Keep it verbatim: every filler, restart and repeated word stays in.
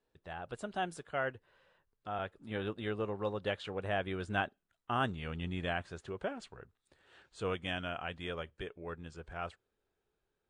with that. But sometimes the card, uh, your your little Rolodex or what have you, is not on you, and you need access to a password. So again, an idea like Bitwarden is a password